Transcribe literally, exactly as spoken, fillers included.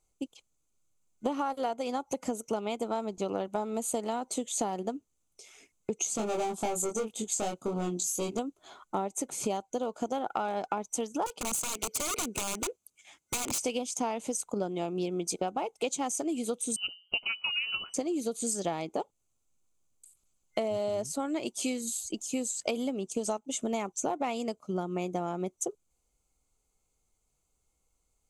Ve hala da inatla kazıklamaya devam ediyorlar. Ben mesela Turkcell'dim. üç seneden fazladır Turkcell kullanıcısıydım. Artık fiyatları o kadar arttırdılar ki mesela geçen gün gördüm. Ben işte genç tarifesi kullanıyorum yirmi gigabayt. Geçen sene yüz otuz sene yüz otuz liraydı. Ee, sonra iki yüz iki yüz elli mi iki yüz altmış mı ne yaptılar? Ben yine kullanmaya devam ettim.